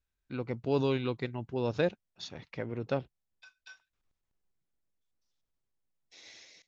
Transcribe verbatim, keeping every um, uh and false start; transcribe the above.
lo que puedo y lo que no puedo hacer. O sea, es que es brutal.